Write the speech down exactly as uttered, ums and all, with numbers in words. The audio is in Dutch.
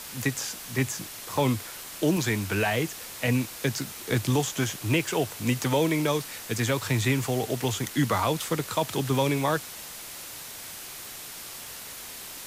dit, dit gewoon onzinbeleid. En het, het lost dus niks op. Niet de woningnood. Het is ook geen zinvolle oplossing überhaupt voor de krapte op de woningmarkt.